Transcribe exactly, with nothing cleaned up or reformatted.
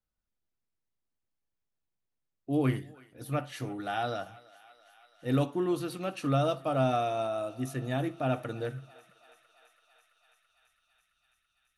Uy, es una chulada. El Oculus es una chulada para diseñar y para aprender.